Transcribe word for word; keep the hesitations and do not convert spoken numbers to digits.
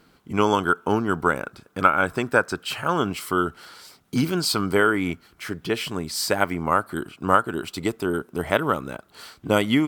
You no longer own your brand. And I think that's a challenge for even some very traditionally savvy marketers, marketers to get their, their head around that. Now, you